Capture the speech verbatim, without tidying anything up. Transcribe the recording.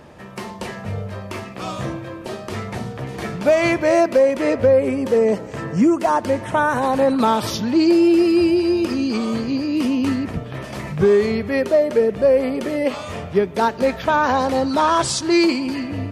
Baby, baby, baby, you got me crying in my sleep. Baby, baby, baby, you got me crying in my sleep.